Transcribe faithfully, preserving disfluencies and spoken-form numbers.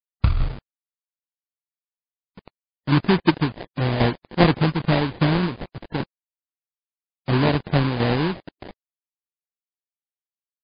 And I think because uh, quite a complicated time, it's got a lot of tonal areas.